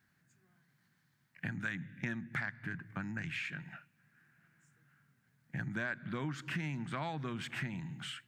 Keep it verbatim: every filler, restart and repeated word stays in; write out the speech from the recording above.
And they impacted a nation. And that those kings, all those kings,